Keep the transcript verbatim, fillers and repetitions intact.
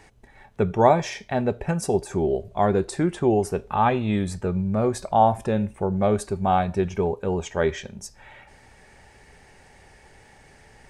The brush and the pencil tool are the two tools that I use the most often for most of my digital illustrations.